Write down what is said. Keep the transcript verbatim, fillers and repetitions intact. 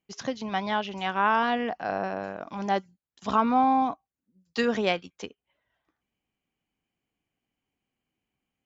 l'industrie d'une manière générale, euh, on a vraiment deux réalités.